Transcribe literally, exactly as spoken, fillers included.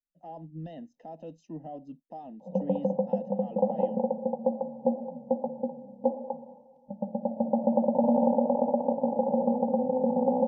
armed men scattered throughout the palm trees at Al-Fayoum.